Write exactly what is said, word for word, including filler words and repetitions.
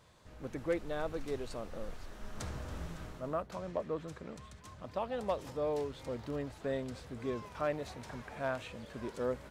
with the great navigators on earth. I'm not talking about those in canoes. I'm talking about those who are doing things to give kindness and compassion to the earth